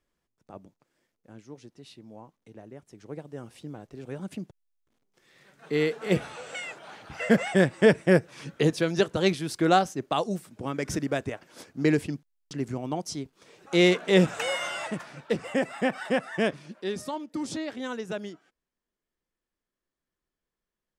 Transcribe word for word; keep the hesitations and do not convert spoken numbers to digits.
C'est pas bon. Et un jour, j'étais chez moi et l'alerte, c'est que je regardais un film à la télé. Je regardais un film. Et, et... et tu vas me dire, Tariq, jusque-là, c'est pas ouf pour un mec célibataire. Mais le film, je l'ai vu en entier. Et, et... et sans me toucher, rien, les amis.